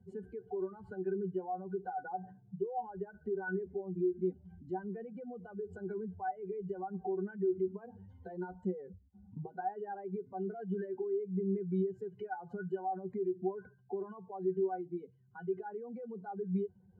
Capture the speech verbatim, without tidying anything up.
BSF के corona संक्रमित जवानों की तादाद दो हजार तिरानवे पहुंच गई थी। जानकारी के मुताबिक संक्रमित पाए गए जवान कोरोना ड्यूटी पर तैनात थे। बताया जा रहा है कि पंद्रह जुलाई को एक दिन में बीएसएफ के अड़सठ जवानों की रिपोर्ट कोरोना पॉजिटिव आई थी। अधिकारियों के मुताबिक